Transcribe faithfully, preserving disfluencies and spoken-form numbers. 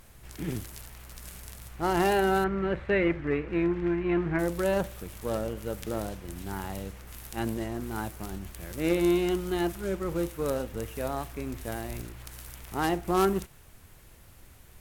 A hand the savory in her breast, which was a bloody knife, and then I plunged her in that river, which was a shocking sight. I plunged